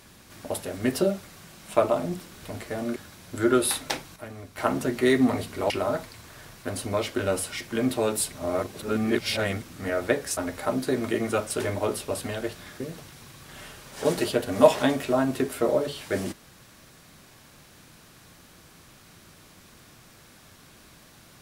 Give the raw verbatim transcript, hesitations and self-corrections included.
aus der Mitte verleimt, vom Kern, würde es eine Kante geben und ich glaube Schlag. Wenn zum Beispiel das Splintholz äh, mehr wächst, eine Kante im Gegensatz zu dem Holz, was mehr Richtung geht. Und ich hätte noch einen kleinen Tipp für euch, wenn ihr